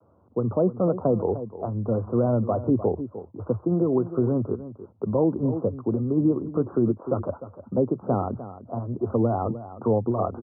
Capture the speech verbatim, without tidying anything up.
When placed on a table and uh, surrounded by people, if a finger was presented, the bold insect would immediately protrude its sucker, make a charge, and, if allowed, draw blood.